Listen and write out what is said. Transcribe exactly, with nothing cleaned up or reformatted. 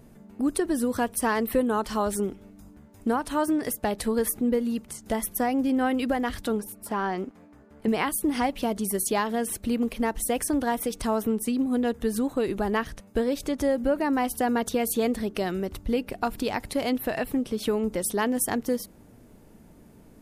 Gute Besucherzahlen für Nordhausen. Nordhausen ist bei Touristen beliebt, das zeigen die neuen Übernachtungszahlen. Im ersten Halbjahr dieses Jahres blieben knapp sechsunddreißigtausendsiebenhundert Besuche über Nacht, berichtete Bürgermeister Matthias Jendricke mit Blick auf die aktuellen Veröffentlichungen des Landesamtes